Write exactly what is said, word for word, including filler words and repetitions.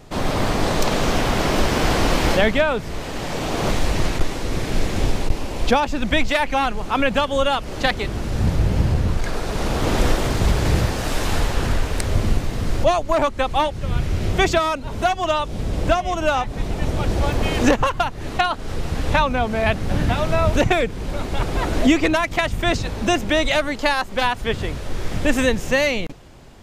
There it goes. Josh has a big jack on. I'm gonna double it up. Check it. Whoa, we're hooked up. Oh, fish on. Doubled up. Doubled it up. hell, hell no, man. Hell no. Dude, you cannot catch fish this big every cast bass fishing. This is insane.